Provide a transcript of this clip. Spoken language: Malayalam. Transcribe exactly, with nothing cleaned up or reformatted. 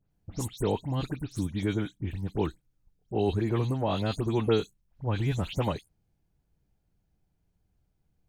സ്റ്റോക്ക് മാർക്കറ്റ് സൂചികകൾ ഇടിഞ്ഞപ്പോൾ ഓഹരികളൊന്നും വാങ്ങാത്തതുകൊണ്ട് വലിയ നഷ്ടമായി.